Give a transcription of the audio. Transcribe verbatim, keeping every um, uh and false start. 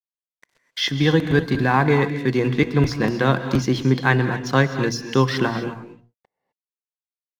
Schwierig wird die Lage für die Entwicklungsländer, die sich mit einem Erzeugnis durchschlagen.